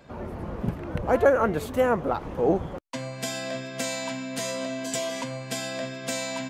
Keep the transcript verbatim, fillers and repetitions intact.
I don't understand Blackpool.